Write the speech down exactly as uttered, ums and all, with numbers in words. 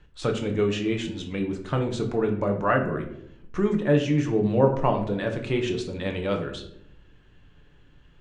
Such negotiations, made with cunning supported by bribery, proved as usual more prompt and efficacious than any others.